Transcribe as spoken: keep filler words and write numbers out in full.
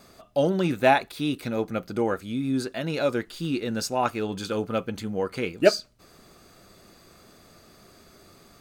only that key can open up the door. If you use any other key in this lock, it will just open up into more caves. Yep.